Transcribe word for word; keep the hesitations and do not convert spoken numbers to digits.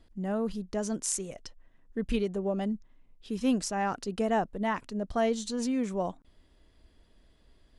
"No, he doesn't see it," repeated the woman. "He thinks I ought to get up and act in the play just as usual."